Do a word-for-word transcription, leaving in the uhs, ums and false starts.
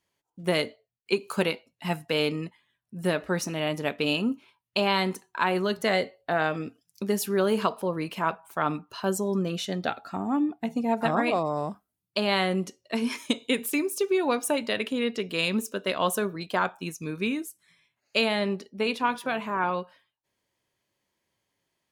that it couldn't have been the person it ended up being. And I looked at um, this really helpful recap from puzzle nation dot com. I think I have that oh. right. And it seems to be a website dedicated to games, but they also recap these movies. And they talked about how